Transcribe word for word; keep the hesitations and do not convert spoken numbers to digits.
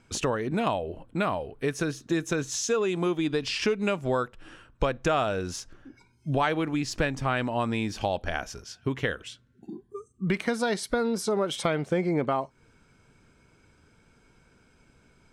story. No, no, it's a it's a silly movie that shouldn't have worked, but does. Why would we spend time on these hall passes? Who cares? Because I spend so much time thinking about